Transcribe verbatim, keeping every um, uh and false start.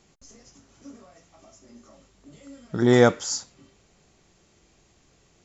лепс